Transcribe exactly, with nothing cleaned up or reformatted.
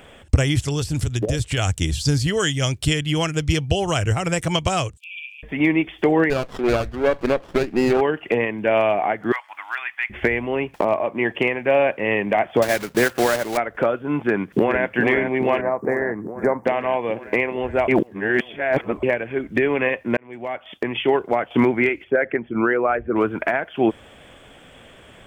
but I used to listen for the yeah. disc jockeys. Since you were a young kid, you wanted to be a bull rider. How did that come about? It's a unique story. I grew up in upstate New York, and uh, I grew up with a really big family uh, up near Canada, and I, so I had, to, therefore, I had a lot of cousins. And one afternoon, we went out there and jumped on all the animals out there. We had a hoot doing it, and then we watched, in short, watched the movie Eight Seconds and realized it was an actual